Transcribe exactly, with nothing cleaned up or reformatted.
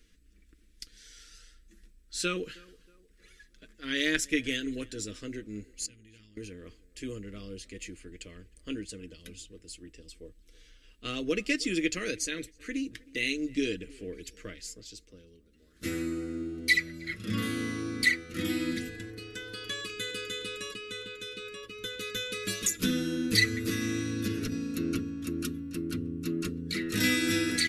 So I ask again, what does one hundred seventy dollars or two hundred dollars get you for guitar? one hundred seventy dollars is what this retails for. Uh, what it gets you is a guitar that sounds pretty dang good for its price. Let's just play a little bit more.